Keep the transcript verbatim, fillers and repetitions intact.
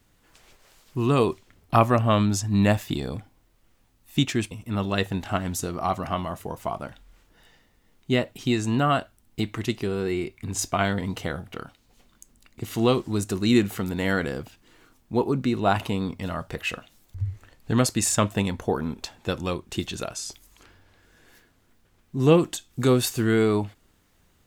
Lot, Avraham's nephew, features in the life and times of Avraham, our forefather. Yet he is not a particularly inspiring character. If Lot was deleted from the narrative, what would be lacking in our picture? There must be something important that Lot teaches us. Lot goes through